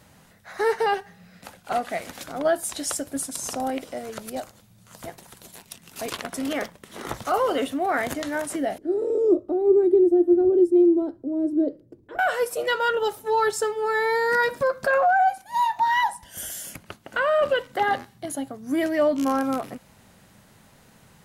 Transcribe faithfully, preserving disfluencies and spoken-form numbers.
Okay, now let's just set this aside. Uh, yep, yep. Wait, what's in here? Oh, there's more. I did not see that. Oh my goodness, I forgot what his name was, but ah, I've seen that model before somewhere. I forgot what his name was. Ah, but that is like a really old model.